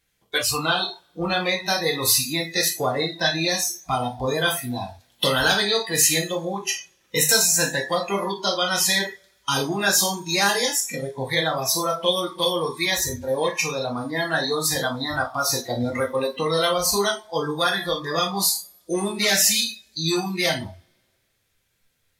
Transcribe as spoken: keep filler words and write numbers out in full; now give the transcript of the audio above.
personal una meta de los siguientes cuarenta días para poder afinar. Tonalá ha venido creciendo mucho. Estas sesenta y cuatro rutas van a ser, algunas son diarias, que recoge la basura todo, todos los días, entre ocho de la mañana y once de la mañana pasa el camión recolector de la basura, o lugares donde vamos un día sí y un día no.